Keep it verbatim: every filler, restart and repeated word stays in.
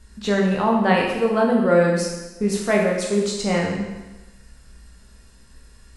Journey all night through the lemon groves, whose fragrance reached him.